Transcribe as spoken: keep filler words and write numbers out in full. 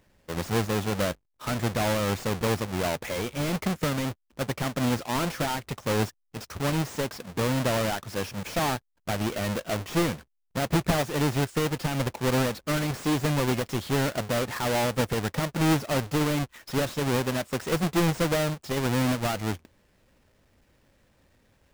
services. Those are the one hundred dollars or so bills that we all pay, and confirming that the company is on track to close its twenty-six billion dollars acquisition of Shaw by the end of June. Now, Peak Pals, it is your favorite time of the quarter. It's earnings season, where we get to hear about how all of our favorite companies are doing. So yesterday we heard that Netflix isn't doing so well. Today we're hearing that Rogers